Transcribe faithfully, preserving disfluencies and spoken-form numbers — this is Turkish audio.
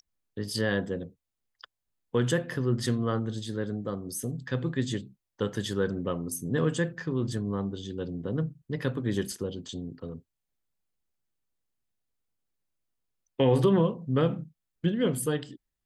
Rica ederim. Ocak kıvılcımlandırıcılarından mısın? Kapı gıcırdatıcılarından mısın? Ne ocak kıvılcımlandırıcılarındanım, ne kapı gıcırtılarıcındanım. Oldu mu? Ben bilmiyorum sanki.